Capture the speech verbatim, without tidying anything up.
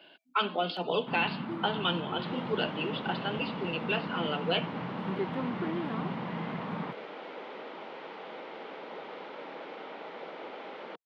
En qualsevol cas, els manuals corporatius estan disponibles en la web.